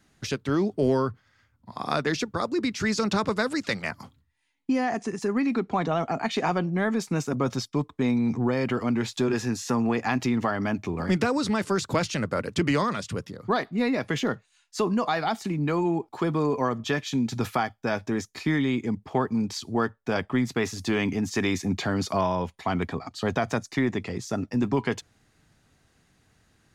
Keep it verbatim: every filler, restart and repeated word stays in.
through, or uh, there should probably be trees on top of everything now. Yeah, it's it's a really good point. I actually have a nervousness about this book being read or understood as in some way anti-environmental. Or I mean, that was my first question about it, to be honest with you. Right. Yeah, yeah, for sure. So no, I have absolutely no quibble or objection to the fact that there is clearly important work that Greenspace is doing in cities in terms of climate collapse, right? That, that's clearly the case. And in the book, I